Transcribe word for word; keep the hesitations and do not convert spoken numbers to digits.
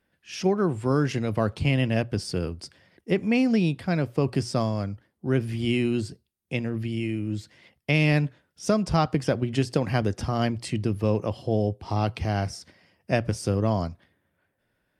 shorter version of our canon episodes. It mainly kind of focus on reviews, interviews, and some topics that we just don't have the time to devote a whole podcast episode on.